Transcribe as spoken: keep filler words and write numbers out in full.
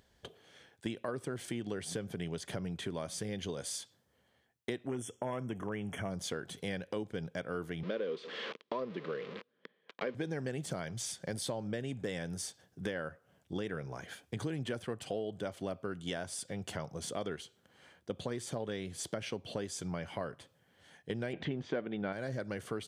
The Arthur Fiedler Symphony was coming to Los Angeles. It was on the Green concert and open at Irving Meadows on the Green. I've been there many times and saw many bands there later in life, including Jethro Tull, Def Leppard, Yes, and countless others. The place held a special place in my heart. In nineteen seventy-nine, I had my first